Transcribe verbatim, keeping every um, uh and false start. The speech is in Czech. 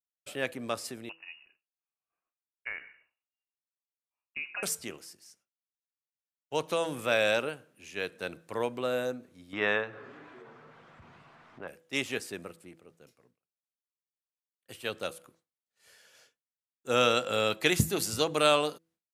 nějaký masivní... Krstil si se. Potom ver, že ten problém je... Ne, ty, že jsi mrtvý pro ten problém. Ještě otázku. Kristus zobral